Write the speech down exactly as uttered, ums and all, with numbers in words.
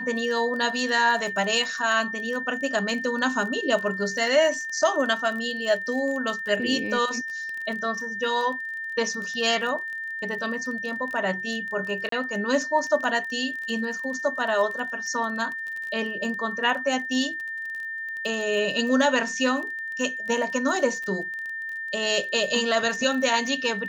tenido una vida de pareja, han tenido prácticamente una familia, porque ustedes son una familia, tú, los perritos. Sí. Entonces yo te sugiero que te tomes un tiempo para ti, porque creo que no es justo para ti y no es justo para otra persona el encontrarte a ti eh, en una versión que, de la que no eres tú. Eh, eh, en la versión de Angie que